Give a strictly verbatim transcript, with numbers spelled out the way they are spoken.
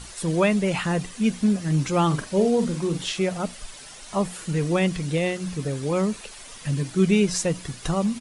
So when they had eaten and drunk all the goods, cheer up, off they went again to their work, and the goody said to Tom,